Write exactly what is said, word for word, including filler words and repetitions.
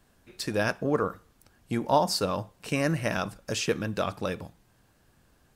to that order. You also can have a shipment dock label.